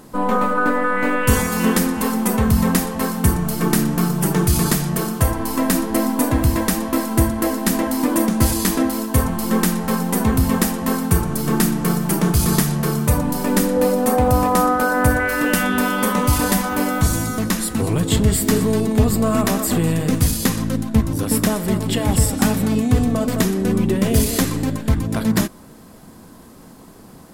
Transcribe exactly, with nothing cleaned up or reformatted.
Společně s tebou poznávat svět, zastavit čas a vnímat tvůj dech.